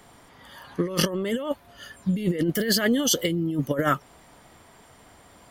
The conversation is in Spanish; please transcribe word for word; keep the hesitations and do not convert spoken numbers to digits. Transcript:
Los Romero viven tres años en Ñuporá.